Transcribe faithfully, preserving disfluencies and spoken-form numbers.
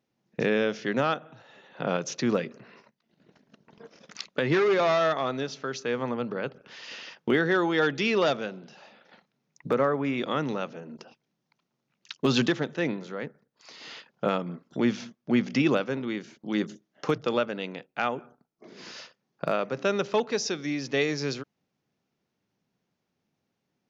If you're not, uh, it's too late. But here we are on this first day of unleavened bread. We're here, we are de-leavened. But are we unleavened? Those are different things, right? Um, we've we've de-leavened, we've we've put the leavening out. Uh, but then the focus of these days is